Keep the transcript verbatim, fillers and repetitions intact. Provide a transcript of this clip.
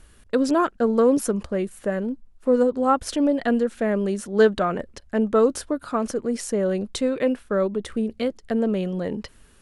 It was not a lonesome place then, for the lobstermen and their families lived on it, and boats were constantly sailing to and fro between it and the mainland.